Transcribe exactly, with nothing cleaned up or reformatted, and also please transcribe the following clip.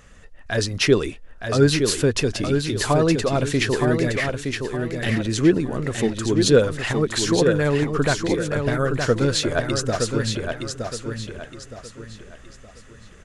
as in Chile, As owes its fertility owes entirely to artificial irrigation, artificial irrigation, and it is really wonderful to observe how extraordinarily productive a barren traversia is thus rendered.